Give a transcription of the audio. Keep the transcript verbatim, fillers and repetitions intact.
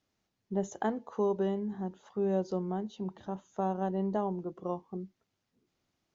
Das Ankurbeln hat früher so manchem Kraftfahrer den Daumen gebrochen.